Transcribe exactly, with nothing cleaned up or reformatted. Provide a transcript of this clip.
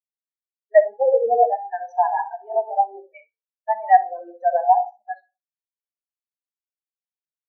La nit hauria de descansada, havia de parar un moment, tant era la mitja de l'any que